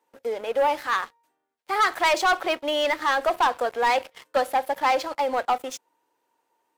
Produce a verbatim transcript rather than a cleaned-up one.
อื่นได้ด้วยค่ะถ้าหากใครชอบคลิปนี้นะคะก็ฝากกดไลค์กด ซับสไครบ์ ช่อง ไอ โหมด Official